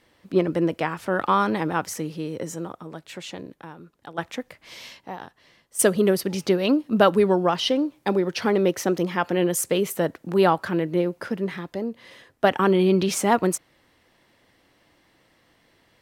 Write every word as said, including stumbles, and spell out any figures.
you know, been the gaffer on. I mean, obviously he is an electrician, um, electric, uh, so he knows what he's doing. But we were rushing, and we were trying to make something happen in a space that we all kind of knew couldn't happen. But on an indie set, when